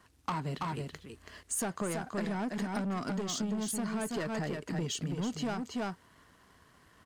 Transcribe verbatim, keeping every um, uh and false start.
Avervik. Szakolja rák, ano dešinja sa haťataj bež minútia,